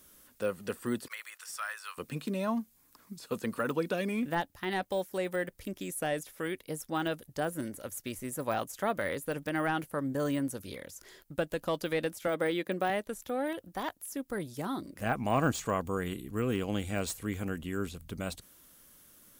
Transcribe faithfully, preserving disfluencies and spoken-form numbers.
The the fruit's maybe the size of a pinky nail, so it's incredibly tiny. That pineapple-flavored, pinky-sized fruit is one of dozens of species of wild strawberries that have been around for millions of years. But the cultivated strawberry you can buy at the store, that's super young. That modern strawberry really only has three hundred years of domestic.